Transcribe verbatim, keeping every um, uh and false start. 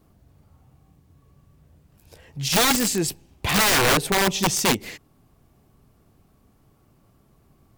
Jesus' power, that's what I want you to see.